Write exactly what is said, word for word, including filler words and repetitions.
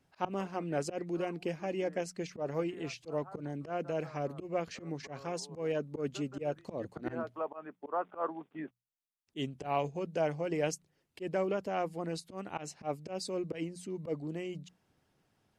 همه هم نظر بودند که هر یک از کشورهای اشتراک کننده در هر دو بخش مشخص باید با جدیت کار کنند. این تعهد در حالی است که دولت افغانستان از هفده سال به این سو به گونه